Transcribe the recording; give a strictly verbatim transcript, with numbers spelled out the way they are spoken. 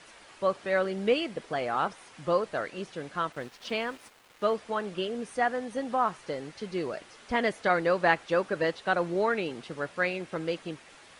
Both barely made the playoffs. Both are Eastern Conference champs. Both won Game sevens in Boston to do it. Tennis star Novak Djokovic got a warning to refrain from making